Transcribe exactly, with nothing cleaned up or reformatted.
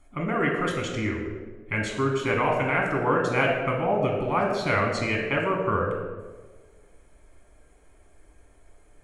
"A Merry Christmas to you." And Scrooge said often afterwards that, of all the blithe sounds he had ever heard,